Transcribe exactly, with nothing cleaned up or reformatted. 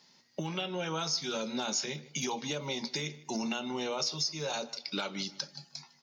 Una nueva ciudad nace y obviamente una nueva sociedad la habita.